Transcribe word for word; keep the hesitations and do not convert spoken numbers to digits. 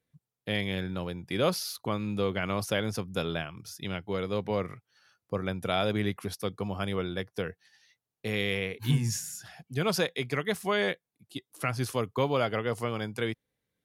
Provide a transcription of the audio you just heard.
en el noventa y dos cuando ganó Silence of the Lambs. Y me acuerdo por, por la entrada de Billy Crystal como Hannibal Lecter. Eh, y yo no sé, creo que fue Francis Ford Coppola, creo que fue en una entrevista